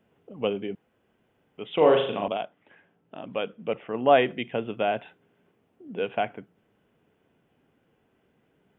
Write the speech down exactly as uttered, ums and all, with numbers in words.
whether the the source and all that. Uh, but but for light, because of that, the fact that